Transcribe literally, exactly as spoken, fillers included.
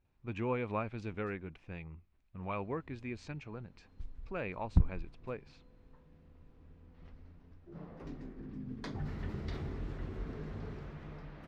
The joy of life is a very good thing, and while work is the essential in it, play also has its place.